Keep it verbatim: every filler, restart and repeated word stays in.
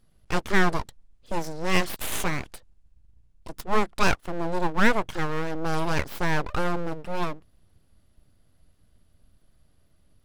I called it his last sight. It's worked up from a little watercolor I made outside on the grid.